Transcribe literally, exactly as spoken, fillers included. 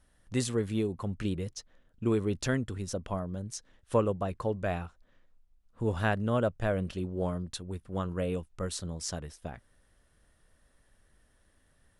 This review completed, Louis returned to his apartment, followed by Colbert, who had not apparently warmed with one ray of personal satisfaction.